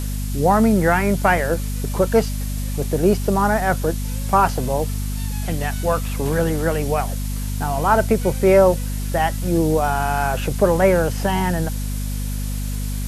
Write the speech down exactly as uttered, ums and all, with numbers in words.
warming, drying fire the quickest with the least amount of effort possible, and that works really, really well. Now, a lot of people feel that you uh, should put a layer of sand in